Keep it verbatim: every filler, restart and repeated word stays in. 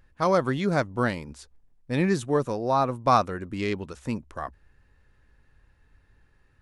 However, you have brains, and it is worth a lot of bother to be able to think properly.